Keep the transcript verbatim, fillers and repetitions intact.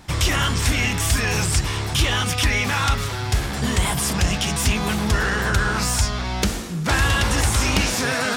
Can't fix this, can't clean up. Let's make it even worse. Bad decision.